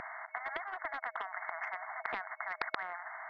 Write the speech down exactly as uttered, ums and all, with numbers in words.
In the middle of another conversation, he chanced to exclaim,